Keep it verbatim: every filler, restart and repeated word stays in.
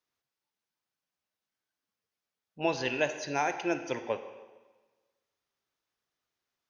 Mozilla tettnaɣ akken ad d-telqeb.